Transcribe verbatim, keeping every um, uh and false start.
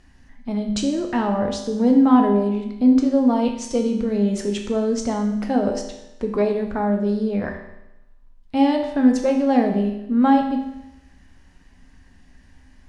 and in two hours the wind moderated into the light, steady breeze which blows down the coast the greater part of the year, and from its regularity might be